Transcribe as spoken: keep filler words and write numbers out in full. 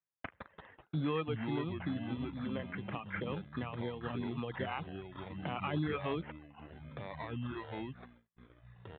You're listening to the Elementary Talk Show, now here on Moja. Uh, I'm your host. Uh, I'm your host.